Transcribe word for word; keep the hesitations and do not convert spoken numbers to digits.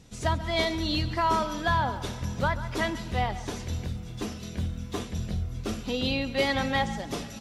Something you call love, but confess you've been a messin'